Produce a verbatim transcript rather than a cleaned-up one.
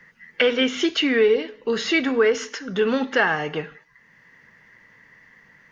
Elle est située au sud-ouest de Montague.